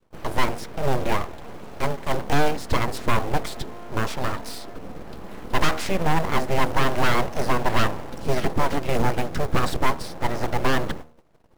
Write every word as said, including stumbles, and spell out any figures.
events in India. M M A stands for Mixed Martial Arts. Meenakshi, known as the Afghan Lion, is on the run. He is reportedly holding two passports. There is a demand